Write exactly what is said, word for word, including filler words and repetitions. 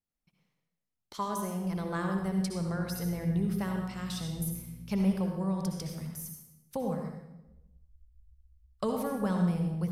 Pausing and allowing them to immerse in their newfound passions can make a world of difference. four. Overwhelming with